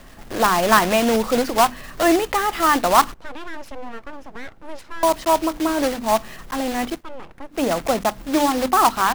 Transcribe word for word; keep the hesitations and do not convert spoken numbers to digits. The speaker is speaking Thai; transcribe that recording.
หลายหลายเมนูคือรู้สึกว่าเอ้ยไม่กล้าทานแต่ว่าพอได้ลองชิมแล้วก็รู้สึกว่าชอบชอบมากๆโดยเฉพาะอะไรนะที่เป็นก๋วยเตี๋ยวก๋วยจับยวนหรือเปล่าคะ